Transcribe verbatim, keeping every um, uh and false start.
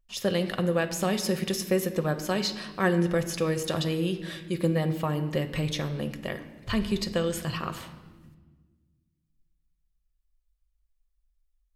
the link on the website. So if you just visit the website, irelands birth stories dot I E, you can then find the Patreon link there. Thank you to those that have.